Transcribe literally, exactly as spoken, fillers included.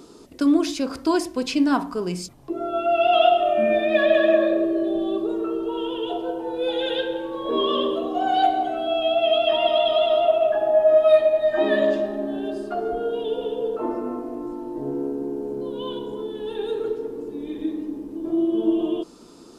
Тому що хтось починав колись.